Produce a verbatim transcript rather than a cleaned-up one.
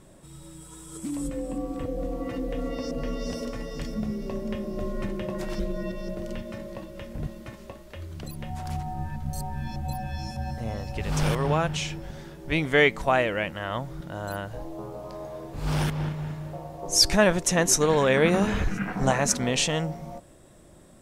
And get into Overwatch. Being very quiet right now. Uh, it's kind of a tense little area. Last mission.